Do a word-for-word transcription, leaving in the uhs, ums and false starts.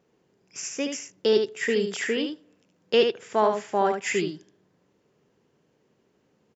six eight three three eight four four three.